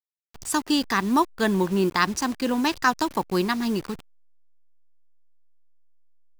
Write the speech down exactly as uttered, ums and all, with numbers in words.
Sau khi cán mốc gần một nghìn tám trăm ki lô mét cao tốc vào cuối năm hai nghìn không trăm